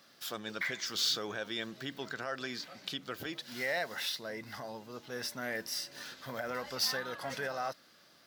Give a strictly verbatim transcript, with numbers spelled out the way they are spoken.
I mean, the pitch was so heavy and people could hardly keep their feet. Yeah, we're sliding all over the place now. It's weather up this side of the country a lot.